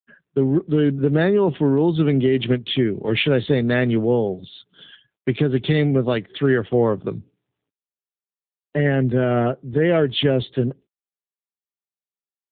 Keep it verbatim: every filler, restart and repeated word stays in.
the, the, the manual for rules of engagement two, or should I say manuals, because it came with like three or four of them. And uh, they are just an